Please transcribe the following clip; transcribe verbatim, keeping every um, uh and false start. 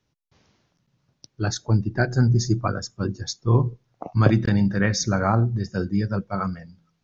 Les quantitats anticipades pel gestor meriten interès legal des del dia del pagament.